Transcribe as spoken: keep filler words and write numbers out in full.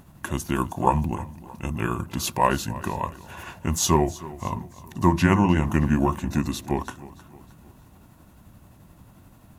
because they're grumbling and they're despising God. And so, um, though generally I'm going to be working through this book